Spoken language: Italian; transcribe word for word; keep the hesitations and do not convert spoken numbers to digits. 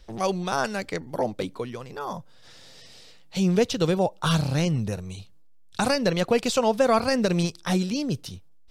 umana che rompe i coglioni, no. E invece dovevo arrendermi, arrendermi a quel che sono, ovvero arrendermi ai limiti,